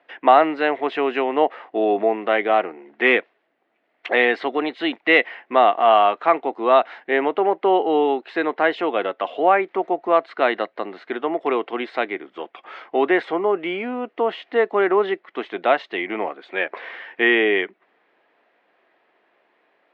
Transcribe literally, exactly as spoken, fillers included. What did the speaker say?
まあ、安全保障上の問題があるんで、えー、そこについて、まあ、あ韓国はもともと規制の対象外だったホワイト国扱いだったんですけれども、これを取り下げるぞと。でその理由としてこれロジックとして出しているのはですね、えー